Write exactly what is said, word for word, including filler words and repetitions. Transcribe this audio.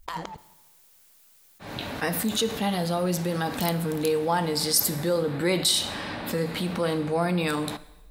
My future plan has always been my plan from day one, is just to build a bridge for the people in Borneo